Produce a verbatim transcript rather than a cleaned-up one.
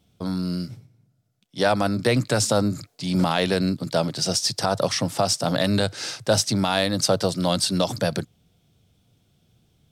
ähm, ja, man denkt, dass dann die Meilen, und damit ist das Zitat auch schon fast am Ende, dass die Meilen in zwanzig neunzehn noch mehr bedeuten.